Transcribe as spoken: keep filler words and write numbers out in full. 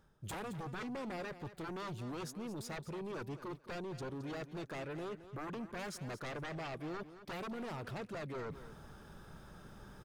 જ્યારે દુબઈમાં મારા પુત્રને યુએસની મુસાફરીની અધિકૃતતાની જરૂરિયાતને કારણે બોર્ડિંગ પાસ નકારવામાં આવ્યો ત્યારે મને આઘાત લાગ્યો.